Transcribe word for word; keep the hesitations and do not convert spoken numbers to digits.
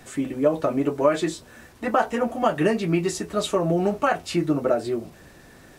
Filho e Altamiro Borges debateram como a grande mídia se transformou num partido no Brasil.